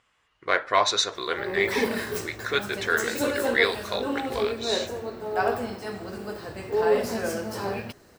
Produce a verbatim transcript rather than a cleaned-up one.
By process of elimination, we could determine who the real culprit was.